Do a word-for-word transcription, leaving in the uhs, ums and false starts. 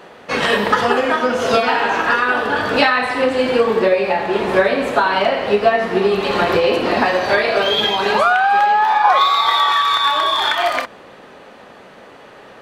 um, yeah, I seriously feel very happy, very inspired. You guys really made my day. I had a very early morning start.